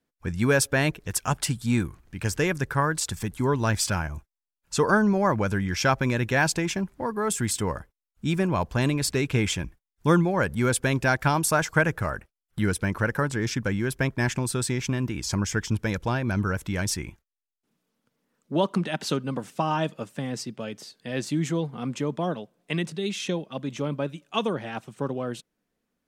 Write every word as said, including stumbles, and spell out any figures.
With U S. Bank, it's up to you because they have the cards to fit your lifestyle. So earn more whether you're shopping at a gas station or grocery store, even while planning a staycation. Learn more at usbank.com slash credit card. U S. Bank credit cards are issued by U S. Bank National Association N D. Some restrictions may apply. Member F D I C. Welcome to episode number five of Fantasy Bites. As usual, I'm Joe Bartle, and in today's show, I'll be joined by the other half of RotoWire's